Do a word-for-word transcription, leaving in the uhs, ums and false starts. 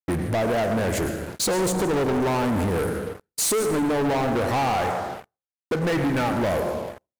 by that measure. So let's put a little line here. Certainly no longer high, but maybe not low.